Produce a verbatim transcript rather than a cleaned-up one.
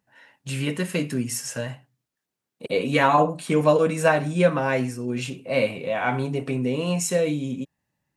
Devia ter feito isso, sabe? É, e é algo que eu valorizaria mais hoje. É, é a minha independência e,